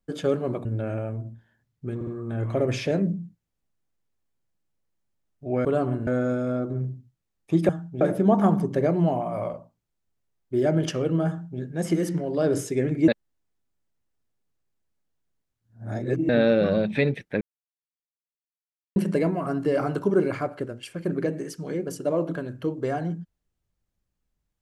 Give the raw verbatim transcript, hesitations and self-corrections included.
شاورما بكون آه، من كرم الشام، وكلها من آه، في ك- في مطعم في التجمع آه، بيعمل شاورما، ناسي اسمه والله بس جميل جدا. آه فين في التج... في التجمع عند عند كوبري الرحاب كده، مش فاكر بجد اسمه ايه، بس ده برضه كان التوب يعني.